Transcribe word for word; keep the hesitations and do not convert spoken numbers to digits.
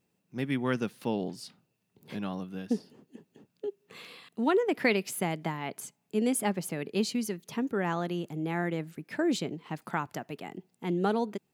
Maybe we're the fools in all of this. One of the critics said that in this episode, issues of temporality and narrative recursion have cropped up again and muddled the